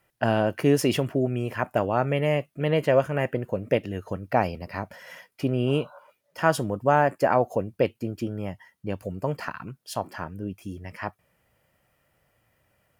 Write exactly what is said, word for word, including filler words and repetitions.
เอ่อคือสีชมพูมีครับแต่ว่าไม่แน่ไม่แน่ใจว่าข้างในเป็นขนเป็ดหรือขนไก่นะครับทีนี้ถ้าสมมุติว่าจะเอาขนเป็ดจริงๆเนี่ยเดี๋ยวผมต้องถามสอบถามดูอีกทีนะครับ